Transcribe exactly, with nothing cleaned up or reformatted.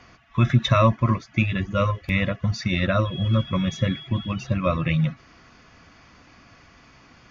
Fue fichado por los Tigres dado que era considerado una promesa del fútbol salvadoreño.